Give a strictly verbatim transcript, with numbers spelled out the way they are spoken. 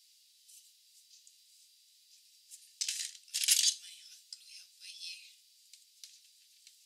My hot glue helper here.